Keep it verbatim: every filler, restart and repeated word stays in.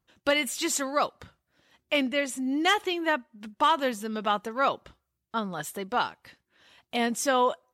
but it's just a rope. And there's nothing that bothers them about the rope unless they buck. And so